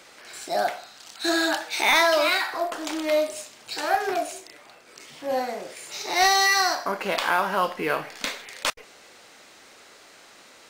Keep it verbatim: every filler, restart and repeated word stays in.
So, help. Can't open this Thomas first. Help. Okay, I'll help you.